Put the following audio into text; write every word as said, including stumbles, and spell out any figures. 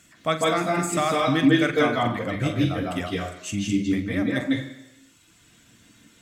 पाकिस्तान के साथ मिलकर काम करने का भी ऐलान किया। शी जिनपिंग ने अपने